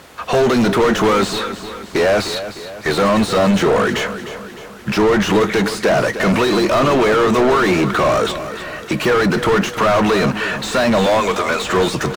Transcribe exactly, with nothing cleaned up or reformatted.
Holding the torch was, yes, his own son George. George looked ecstatic, completely unaware of the worry he'd caused. He carried the torch proudly and sang along with the minstrels at the